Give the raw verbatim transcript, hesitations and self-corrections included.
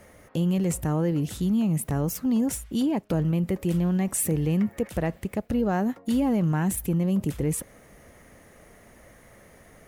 en el estado de Virginia, en Estados Unidos, y actualmente tiene una excelente práctica privada y además tiene veintitrés